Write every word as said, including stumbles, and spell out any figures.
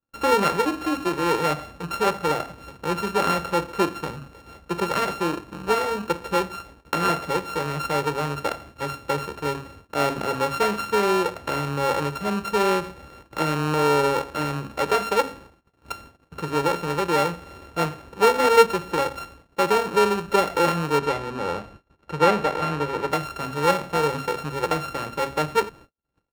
doing that really pleases me, you know, interpolate, which is what I call preaching. Because actually, when the kids, in my case, when I say the ones that are basically um, are more sensory, and more inattentive, and more um, aggressive, because you're watching a video, um, when they live the flip, they don't really get language anymore. Because they don't get language at the best time, they don't follow instructions at the best time. So if they flip